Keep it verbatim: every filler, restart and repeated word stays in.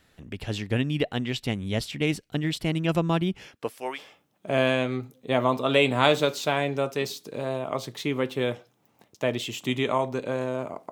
Because you're going to need to understand yesterday's understanding of a muddy before we... Um, ja, want alleen huisarts zijn, dat is... Uh, als ik zie wat je tijdens je studie al... De, uh,